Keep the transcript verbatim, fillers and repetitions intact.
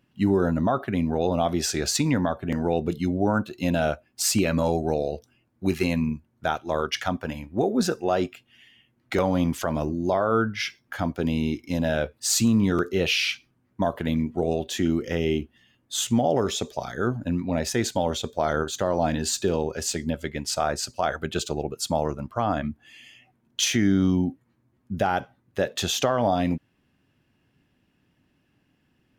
you were in a marketing role and obviously a senior marketing role, but you weren't in a C M O role within that large company. What was it like going from a large company in a senior-ish marketing role to a smaller supplier? And when I say smaller supplier, Starline is still a significant size supplier, but just a little bit smaller than Prime, to that, that to Starline.